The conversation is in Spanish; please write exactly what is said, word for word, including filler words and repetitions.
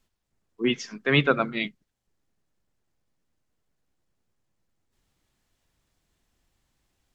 Uy, es un temita también.